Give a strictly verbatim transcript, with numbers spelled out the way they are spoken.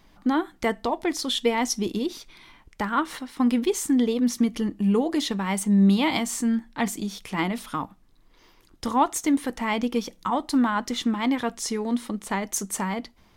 der doppelt so schwer ist wie ich, darf von gewissen Lebensmitteln logischerweise mehr essen als ich, kleine Frau. Trotzdem verteidige ich automatisch meine Ration von Zeit zu Zeit